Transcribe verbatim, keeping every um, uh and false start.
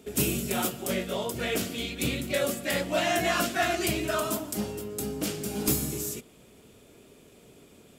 Y ya puedo percibir que usted huele a peligro.